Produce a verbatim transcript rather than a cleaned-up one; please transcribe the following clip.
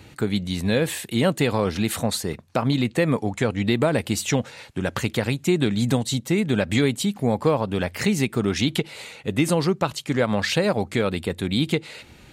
covid dix-neuf et interroge les Français. Parmi les thèmes au cœur du débat, la question de la précarité, de l'identité, de la bioéthique ou encore de la crise écologique. Des enjeux particulièrement chers au cœur des catholiques.